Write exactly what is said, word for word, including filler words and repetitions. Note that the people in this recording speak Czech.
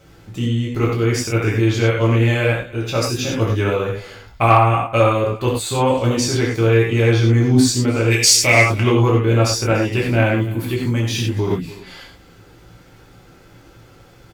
tý, pro tvoji strategii, že oni je částečně oddělili. A uh, to, co oni si řekli, je, že my musíme tady stát dlouhodobě na straně těch nájemníků v těch menších bojích.